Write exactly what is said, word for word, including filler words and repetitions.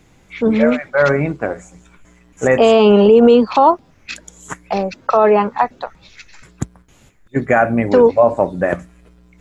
Mm-hmm. Very, very interesting. Let's and Lee Min-ho, a Korean actor. You got me with Two. both of them.